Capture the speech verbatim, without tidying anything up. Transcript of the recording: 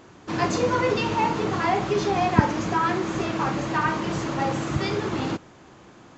अच्छी खबर यह है कि भारत के शहर राजस्थान से पाकिस्तान के सूबा सिंध में